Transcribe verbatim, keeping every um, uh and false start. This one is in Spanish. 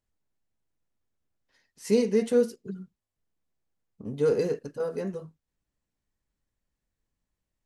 Sí, de hecho, es- yo eh, estaba viendo.